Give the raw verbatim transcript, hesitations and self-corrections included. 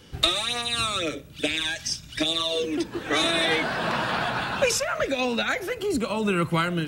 Oh, that's cold, right? He certainly got all the... I think he's got all the requirements